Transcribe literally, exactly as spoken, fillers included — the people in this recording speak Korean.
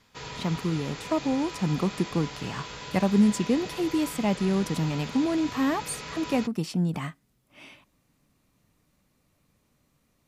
샴푸의 트러블 전곡 듣고 올게요. 여러분은 지금 케이비에스 라디오 조정연의 굿모닝 팝스 함께하고 계십니다.